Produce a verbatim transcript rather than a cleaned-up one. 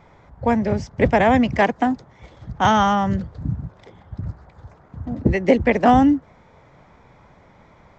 cuando preparaba mi carta um, de, del perdón,